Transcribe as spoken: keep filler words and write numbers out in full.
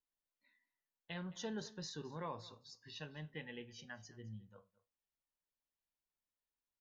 È un uccello spesso rumoroso, specialmente nelle vicinanze del nido.